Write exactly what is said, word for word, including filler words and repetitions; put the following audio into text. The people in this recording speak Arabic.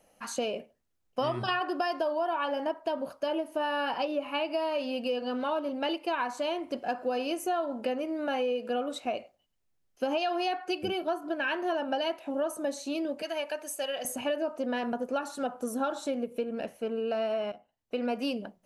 أحشاء. فهم امم. قعدوا بقى يدوروا على نبتة مختلفة، أي حاجة يجي يجمعوا للملكة عشان تبقى كويسة والجنين ما يجرالوش حاجة. فهي وهي بتجري غصب عنها لما لقت حراس ماشيين وكده، هي كانت السر- الساحرة دي ما بت- ما ما تطلعش، ما بتظهرش اللي في الم... في ال... في المدينة.